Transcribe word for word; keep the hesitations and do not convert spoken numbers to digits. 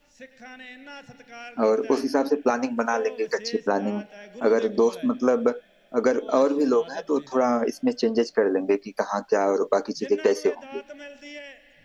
और उस हिसाब से प्लानिंग बना लेंगे, एक अच्छी प्लानिंग। अगर दोस्त मतलब अगर और भी लोग हैं तो थोड़ा इसमें चेंजेस कर लेंगे कि कहाँ क्या और बाकी चीजें कैसे होंगी।